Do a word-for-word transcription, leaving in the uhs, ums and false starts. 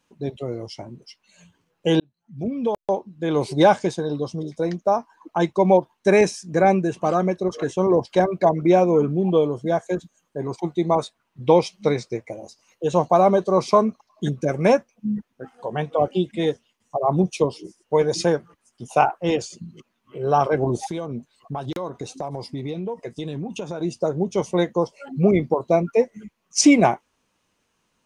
dentro de dos años. El mundo de los viajes en el dos mil treinta, hay como tres grandes parámetros que son los que han cambiado el mundo de los viajes en las últimas dos, tres décadas. Esos parámetros son Internet. Comento aquí que para muchos puede ser, quizá es la revolución mayor que estamos viviendo, que tiene muchas aristas, muchos flecos, muy importante. China,